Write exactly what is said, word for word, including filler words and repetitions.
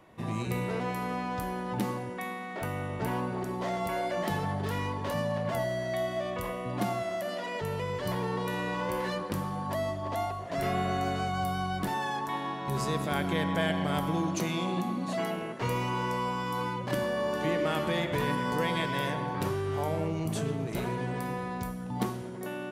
If I get back my blue jeans, be my baby bringing them home to me.